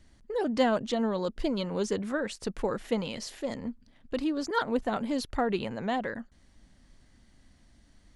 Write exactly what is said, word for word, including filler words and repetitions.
No doubt general opinion was adverse to poor Phineas Finn, but he was not without his party in the matter.